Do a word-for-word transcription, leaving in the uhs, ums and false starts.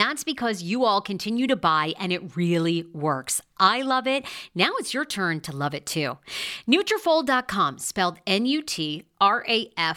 That's because you all continue to buy and it really works. I love it. Now it's your turn to love it too. Nutrafol dot com, spelled N U T R A F